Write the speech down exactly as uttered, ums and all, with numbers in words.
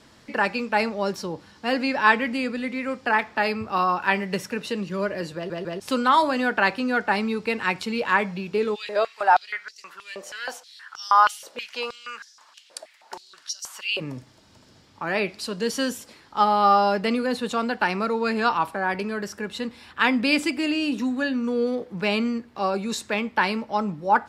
tracking time also. Well, we've added the ability to track time uh, and a description here as well. well, well. So now when you're tracking your time, you can actually add detail over here, collaborate with influencers, uh, speaking to Jasreen. Alright, so this is, uh, then you can switch on the timer over here after adding your description, and basically you will know when uh, you spend time on what